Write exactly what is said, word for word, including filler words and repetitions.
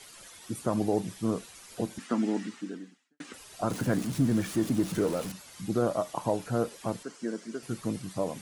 İstanbul ordusunu o İstanbul ordusuyla birlikte artık hani ikinci meşruiyeti getiriyorlar. Bu da halka artık yönetimde söz konusu sağlamış.